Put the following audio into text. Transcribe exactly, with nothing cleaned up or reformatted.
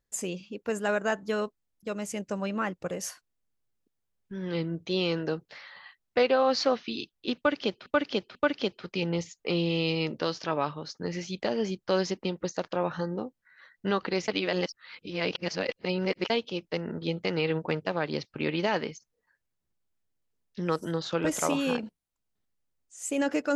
Sí, y pues la verdad yo, yo me siento muy mal por eso. Mm, entiendo. Pero, Sofi, ¿y por qué tú, por qué tú, por qué tú tienes eh, dos trabajos? ¿Necesitas así todo ese tiempo estar trabajando? ¿No crees que niveles? Y hay que, eso- hay hay que también tener en cuenta varias prioridades, no, no solo Pues trabajar. sí, sino que